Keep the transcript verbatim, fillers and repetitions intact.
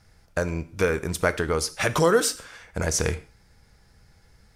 And the inspector goes, headquarters? And I say,